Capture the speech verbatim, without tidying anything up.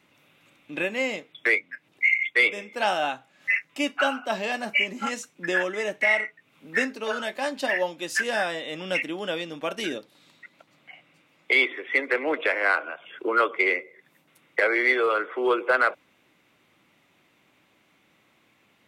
René, sí, sí. de entrada, ¿qué tantas ganas tenés de volver a estar dentro de una cancha o aunque sea en una tribuna viendo un partido? Sí, se sienten muchas ganas. Uno que, que ha vivido el fútbol tan a